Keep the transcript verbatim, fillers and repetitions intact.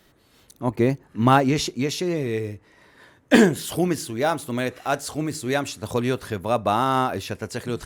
אוקיי. מה, יש, יש סכום מסוים, זאת אומרת, עד סכום מסוים שאתה יכול להיות חברה באה, שאתה צריך להיות